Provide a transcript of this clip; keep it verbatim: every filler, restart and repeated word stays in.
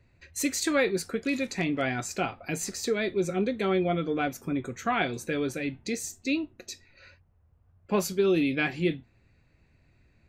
six two eight was quickly detained by our staff. As six two eight was undergoing one of the lab's clinical trials, there was a distinct possibility that he had